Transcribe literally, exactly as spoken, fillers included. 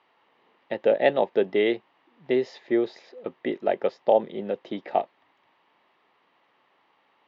At the end of the day, this feels a bit like a storm in a teacup.